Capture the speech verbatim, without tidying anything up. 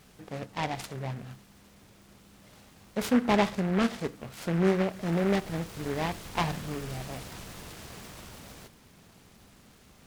que ahora se llama. Es un paraje mágico, sumido en una tranquilidad arrulladora.